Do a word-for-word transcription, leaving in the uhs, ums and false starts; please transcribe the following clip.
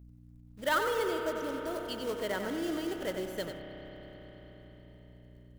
గ్రామీణ నేపథ్యంతో ఇది ఒక రమణీయమైన ప్రదేశం.